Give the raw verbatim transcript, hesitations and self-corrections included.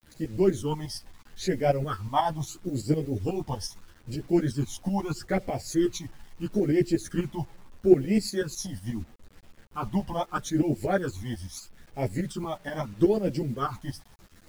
que dois homens chegaram armados, usando roupas de cores escuras, capacete e colete escrito Polícia Civil. A dupla atirou várias vezes. A vítima era dona de um bar que